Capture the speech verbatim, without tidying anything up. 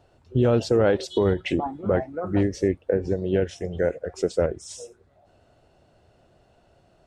He also writes poetry, but views it as a mere finger exercise.